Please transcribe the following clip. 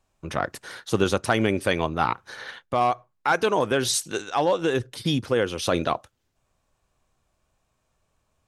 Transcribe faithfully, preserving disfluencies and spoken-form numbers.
contract. So there's a timing thing on that. But I don't know. There's a lot of the key players are signed up.